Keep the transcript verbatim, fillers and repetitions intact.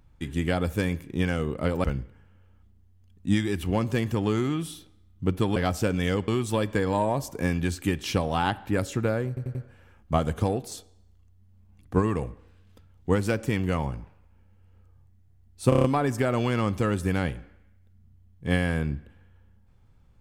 You got to think, you know, you. It's one thing to lose, but to, like I said in the open, lose like they lost and just get shellacked yesterday by the Colts. Brutal. Where's that team going? Somebody's got to win on Thursday night. And